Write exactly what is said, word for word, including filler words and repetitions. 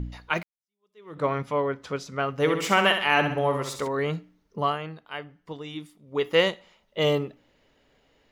I see what they were going for with Twisted Metal. They were trying to add more of a storyline, I believe, with it. And